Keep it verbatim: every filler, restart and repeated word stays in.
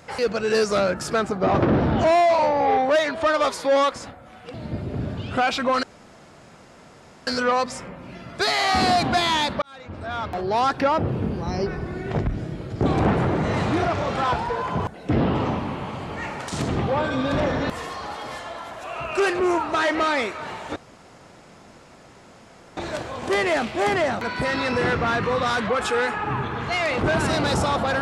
Yeah, but it is an expensive dog. Oh, right in front of us, folks. Crasher going in the ropes. Big back body. A lock up. Right. Beautiful basket. One minute. Good move by Mike. Pin him, pin him. An opinion there by Bulldog Butcher. Personally, myself, I don't